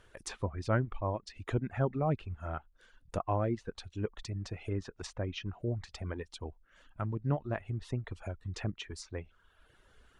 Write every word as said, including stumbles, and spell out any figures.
For his own part, he couldn't help liking her. The eyes that had looked into his at the station haunted him a little, and would not let him think of her contemptuously.